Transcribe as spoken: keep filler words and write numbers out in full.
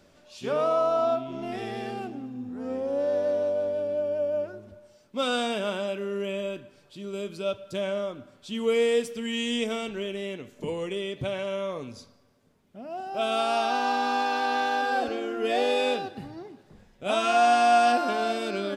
Shortening red, my eyed red. She lives uptown. She weighs three hundred forty pounds. Eyed red, eyed